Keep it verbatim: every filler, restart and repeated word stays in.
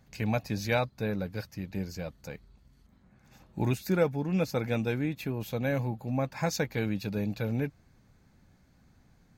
قیمت زیات دی، لګښت یې ډیر زیات دی. وروستي راپورونه څرګندوي چې اوسنی حکومت هڅه کوي چې د انټرنیټ